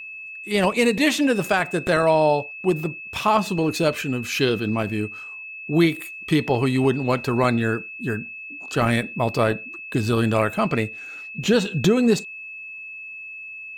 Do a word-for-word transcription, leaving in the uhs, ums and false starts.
you know, in addition to the fact that they're all, with the possible exception of Shiv, in my view, weak people who you wouldn't want to run your your giant multi-gazillion dollar company, just doing this